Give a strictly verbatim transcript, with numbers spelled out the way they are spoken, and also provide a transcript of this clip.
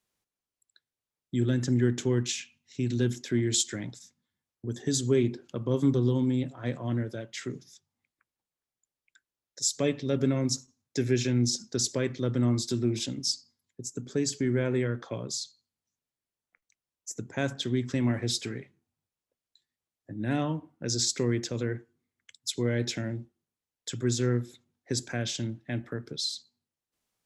You lent him your torch, he lived through your strength. With his weight above and below me, I honor that truth. Despite Lebanon's divisions, despite Lebanon's delusions, it's the place we rally our cause. It's the path to reclaim our history. And now, as a storyteller, it's where I turn to preserve his passion and purpose.